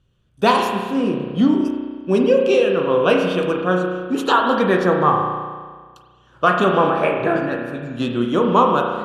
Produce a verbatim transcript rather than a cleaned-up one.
That's the thing. You, when you get in a relationship with a person, you stop looking at your mom. Like your mama ain't done nothing for you. Your mama